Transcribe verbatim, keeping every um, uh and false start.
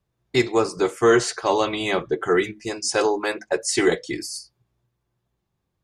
It was the first colony of the Corinthian settlement at Syracuse.